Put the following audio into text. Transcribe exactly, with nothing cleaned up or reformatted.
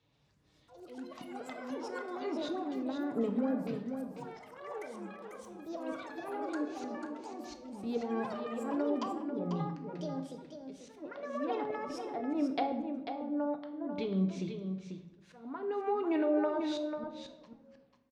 Na ne ho adi bia ano yemi anim anim no no dinti frama no mu nwunu no